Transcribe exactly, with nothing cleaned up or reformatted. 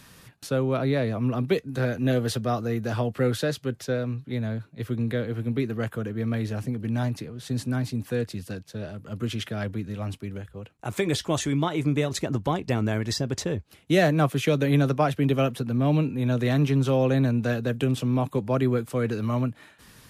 So uh, yeah, I'm, I'm a bit uh, nervous about the, the whole process, but um, you know, if we can go, if we can beat the record, it'd be amazing. I think it'd be ninety since the nineteen thirties that uh, a British guy beat the land speed record. And fingers crossed, we might even be able to get the bike down there in December too. Yeah, no, for sure. The, you know, the bike's being developed at the moment. You know, the engine's all in, and they've done some mock-up bodywork for it at the moment.